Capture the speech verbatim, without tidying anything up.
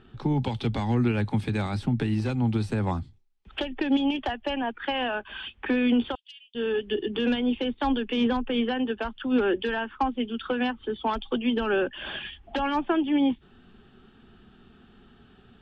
porte-parole de la Confédération paysanne en Deux-Sèvres. Quelques minutes à peine après euh, qu'une centaine de, de, de manifestants, de paysans, paysannes de partout euh, de la France et d'outre-mer se sont introduits dans le dans l'enceinte du ministère.